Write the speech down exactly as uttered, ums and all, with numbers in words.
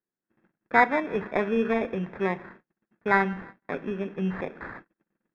Carbon is everywhere in plants, plants, and even insects.